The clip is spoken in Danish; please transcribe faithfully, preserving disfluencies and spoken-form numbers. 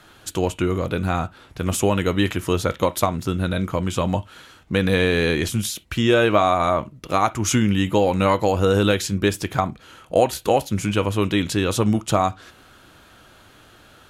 store styrker, og den her, den har Zornig virkelig fået sat godt sammen, siden han ankom i sommer. Men øh, jeg synes, Piri var ret usynlig i går. Nørgaard havde heller ikke sin bedste kamp. Austin synes jeg var så en del til, og så Mukhtar.